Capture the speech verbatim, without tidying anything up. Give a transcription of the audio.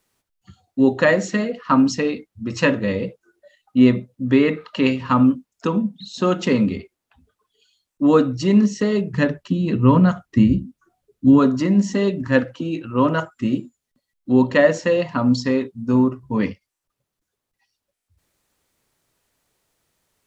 वो कैसे हमसे बिछड़ गए, ये बैठ के हम तुम सोचेंगे। वो जिनसे घर की रौनक थी, वो जिनसे घर की रौनक थी, वो कैसे हमसे दूर हुए।